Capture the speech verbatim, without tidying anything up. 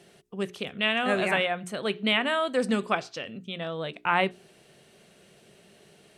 with Camp Nano oh, as yeah. I am to like Nano. There's no question, you know, like I